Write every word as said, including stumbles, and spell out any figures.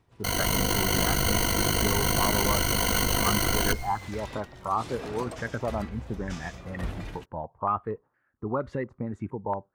the technical reactions, go follow us on Twitter at the F F Prophet, or check us out on Instagram at Fantasy Football Prophet. The website's fantasy football